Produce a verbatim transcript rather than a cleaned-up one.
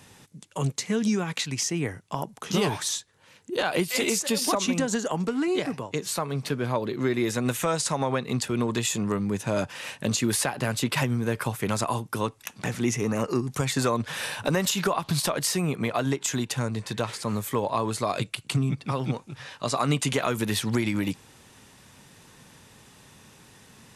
until you actually see her up close. Yeah, yeah it's, it's, it's just what something... What she does is unbelievable. Yeah, it's something to behold, it really is. And the first time I went into an audition room with her and she was sat down, she came in with her coffee and I was like, oh, God, Beverly's here now, ooh, pressure's on. And then she got up and started singing at me. I literally turned into dust on the floor. I was like, can you... Oh, I was like, I need to get over this really, really